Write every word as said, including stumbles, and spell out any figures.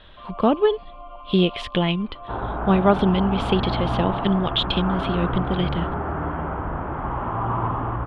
"Oh, Godwin?" he exclaimed, while Rosamond reseated herself and watched him as he opened the letter.